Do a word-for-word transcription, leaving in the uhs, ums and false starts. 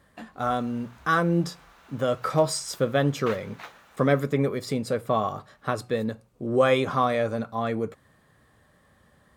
Um, and the costs for venturing, from everything that we've seen so far, has been way higher than I would.